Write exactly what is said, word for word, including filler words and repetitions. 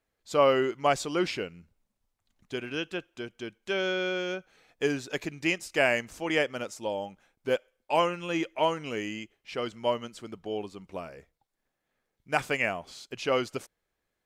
So my solution da, da, da, da, da, da, da, is a condensed game, forty-eight minutes long, that only, only shows moments when the ball is in play. Nothing else. It shows the